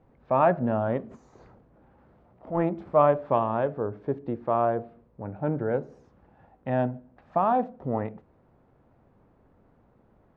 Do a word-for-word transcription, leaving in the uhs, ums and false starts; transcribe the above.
five ninths, zero point five five or fifty-five one hundredths, and five point